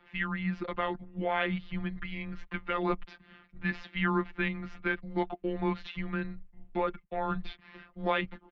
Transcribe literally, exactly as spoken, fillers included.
theories about why human beings developed this fear of things that look almost human but aren't, like